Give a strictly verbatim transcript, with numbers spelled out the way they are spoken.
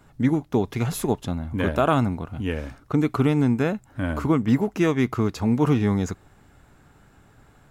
미국도 어떻게 할 수가 없잖아요. 그걸 네. 따라하는 거를. 예. 근데 그랬는데 예. 그걸 미국 기업이 그 정보를 이용해서